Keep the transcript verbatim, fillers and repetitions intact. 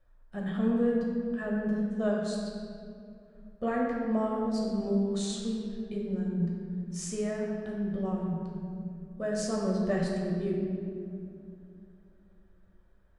and hungered and thirst. Blank miles of moor sweep inland, sere and blind, where summer's best rebuke.